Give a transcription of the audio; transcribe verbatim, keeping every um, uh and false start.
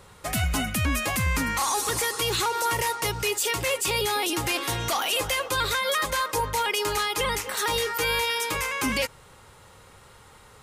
अब जदी हमारा ते पीछे पीछे आईबे कोई ते बहाला बाबू बड़ी मार खाईबे।